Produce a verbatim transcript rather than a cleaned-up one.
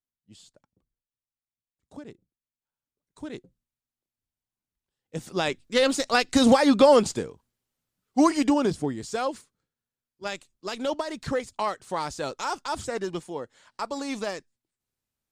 You stop. Quit it. Quit it. If like, you know what I'm saying? Like, cause why are you going still? Who are you doing this for? Yourself? Like, like nobody creates art for ourselves. I've I've said this before. I believe that